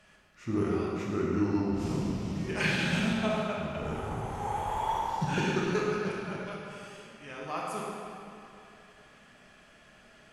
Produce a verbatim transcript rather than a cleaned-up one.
Should I, should I do? Yeah. Yeah, lots of